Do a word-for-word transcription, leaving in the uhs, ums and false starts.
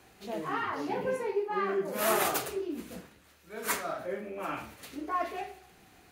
Ah, leva isso aí de vaca. Leva. Leva. Não tá até